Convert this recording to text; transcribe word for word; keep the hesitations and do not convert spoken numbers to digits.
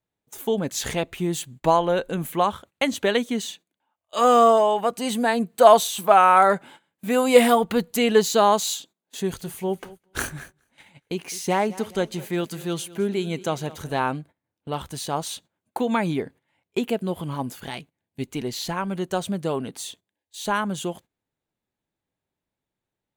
Vol met schepjes, ballen, een vlag en spelletjes. Oh, wat is mijn tas zwaar. Wil je helpen tillen, Sas? Zuchtte Flop. Ik zei toch dat je veel te veel spullen in je tas hebt gedaan, lachte Sas. Kom maar hier, ik heb nog een hand vrij. We tillen samen de tas met donuts. Samen zocht